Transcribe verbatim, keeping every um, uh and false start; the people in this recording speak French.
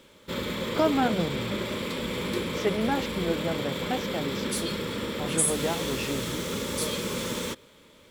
Comme un homme. C'est l'image qui me viendrait presque à l'esprit quand je regarde Jésus.